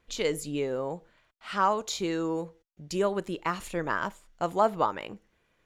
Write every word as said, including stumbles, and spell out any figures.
teaches you how to deal with the aftermath of love bombing.